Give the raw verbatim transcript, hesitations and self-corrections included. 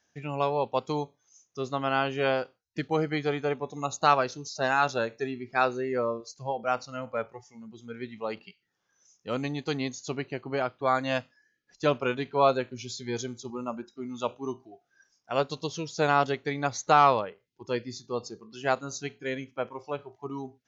všechno hlavou a patu. To znamená, že ty pohyby, které tady potom nastávají, jsou scénáře, které vycházejí z toho obráceného P profilu nebo z medvědí vlajky. Jo, není to nic, co bych jakoby aktuálně chtěl predikovat, jakože si věřím, co bude na Bitcoinu za půl roku. Ale toto jsou scénáře, které nastávají po tady té situaci, protože já ten swing trading v P profilech obchodu